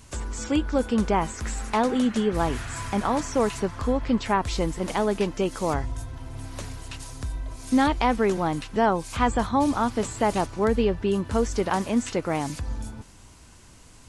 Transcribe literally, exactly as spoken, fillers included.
Sleek-looking desks, L E D lights, and all sorts of cool contraptions and elegant decor. Not everyone, though, has a home office setup worthy of being posted on Instagram.